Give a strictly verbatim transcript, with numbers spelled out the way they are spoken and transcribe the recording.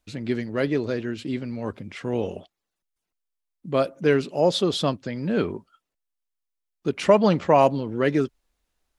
and giving regulators even more control. But there's also something new. The troubling problem of regulatory